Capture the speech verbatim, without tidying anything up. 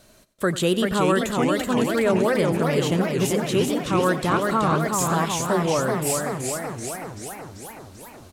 For J D Power twenty twenty-three award information, visit j d power dot com slash awards.